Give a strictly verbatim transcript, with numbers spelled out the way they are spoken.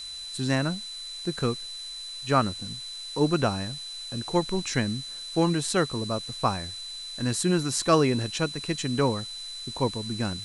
Susanna, the cook, Jonathan, Obadiah, and Corporal Trim formed a circle about the fire, and as soon as the scullion had shut the kitchen door, the corporal begun.